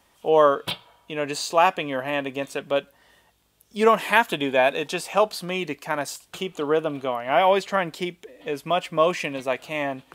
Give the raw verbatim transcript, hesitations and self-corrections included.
or, you know, just slapping your hand against it. But you don't have to do that. It just helps me to kind of keep the rhythm going. I always try and keep as much motion as I can